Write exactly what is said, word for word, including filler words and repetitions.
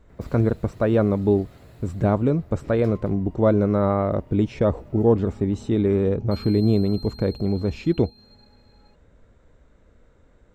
конверт постоянно был сдавлен, постоянно там буквально на плечах у Роджерса висели наши линейные, не пуская к нему защиту.